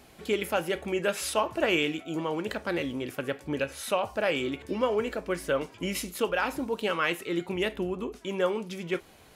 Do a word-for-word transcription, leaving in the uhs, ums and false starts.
que ele fazia comida só pra ele, em uma única panelinha, ele fazia comida só pra ele, uma única porção, e se sobrasse um pouquinho a mais, ele comia tudo e não dividia